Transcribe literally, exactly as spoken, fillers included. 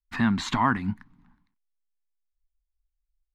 him starting.